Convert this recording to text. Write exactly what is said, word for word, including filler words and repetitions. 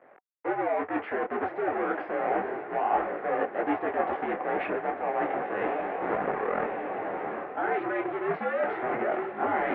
Overall, good trip. It was still work, so lost, but at least I got to see a glacier. That's all I can say. Alright, you ready to get into it? Yeah. Alright.